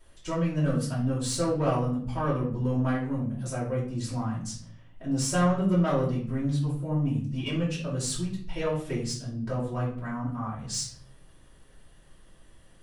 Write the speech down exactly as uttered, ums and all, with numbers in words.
strumming the notes I know so well in the parlor below my room as I write these lines, and the sound of the melody brings before me the image of a sweet pale face and dove-like brown eyes.